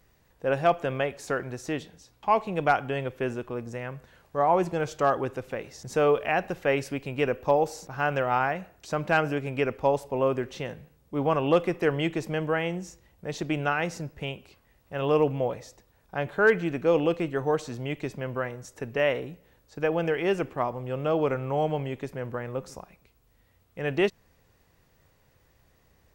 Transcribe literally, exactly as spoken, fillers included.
that'll help them make certain decisions. Talking about doing a physical exam, we're always going to start with the face. And so at the face, we can get a pulse behind their eye. Sometimes we can get a pulse below their chin. We want to look at their mucous membranes, and they should be nice and pink and a little moist. I encourage you to go look at your horse's mucous membranes today so that when there is a problem, you'll know what a normal mucous membrane looks like. In addition,